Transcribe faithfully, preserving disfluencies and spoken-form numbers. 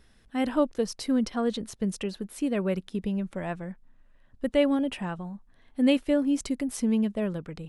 I had hoped those two intelligent spinsters would see their way to keeping him forever, but they want to travel, and they feel he's too consuming of their liberty.